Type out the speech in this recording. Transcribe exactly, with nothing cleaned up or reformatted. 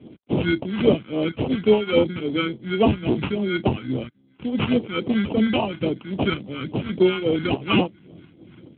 只读者和制作人每人一万两千五百元。夫妻合并申报的读者和制作人两万。